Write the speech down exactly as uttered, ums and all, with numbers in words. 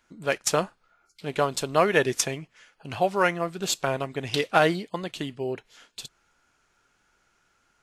vector. I'm going to go into node editing, and hovering over the span, I'm going to hit A on the keyboard to